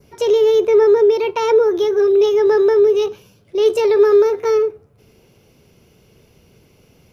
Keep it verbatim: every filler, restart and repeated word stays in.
चली गई तो मम्मा मेरा टाइम हो गया घूमने का, मम्मा मुझे ले चलो मम्मा। कहाँ?